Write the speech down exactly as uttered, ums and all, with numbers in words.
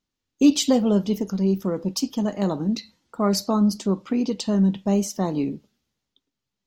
Each level of difficulty for a particular element corresponds to a predetermined base value.